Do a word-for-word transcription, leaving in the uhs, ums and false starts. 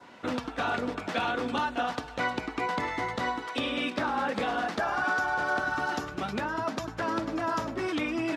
Karu-karumada, ikargada, mga butang nga bilin,